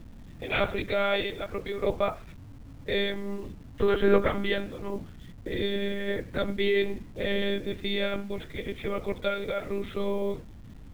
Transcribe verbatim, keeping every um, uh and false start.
en África y en la propia Europa, eh, todo se ha ido cambiando, ¿no? Eh, también eh, decían pues que se va a cortar el gas ruso